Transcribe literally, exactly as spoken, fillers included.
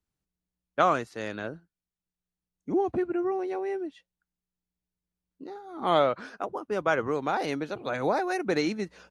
Y'all ain't saying nothing. You want people to ruin your image? No, I want everybody to ruin my image. I'm like, wait, wait a minute. Even